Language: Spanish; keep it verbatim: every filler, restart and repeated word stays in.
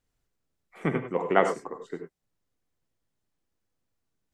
Los clásicos, sí.